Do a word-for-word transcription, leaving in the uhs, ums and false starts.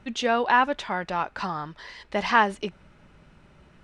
joe avatar dot com that has